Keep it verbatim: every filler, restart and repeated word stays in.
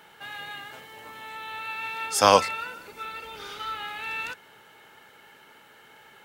Sağ ol.